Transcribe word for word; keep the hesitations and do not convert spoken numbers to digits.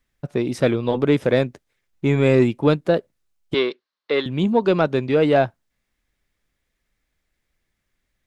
y salió un nombre diferente. Y me di cuenta que el mismo que me atendió allá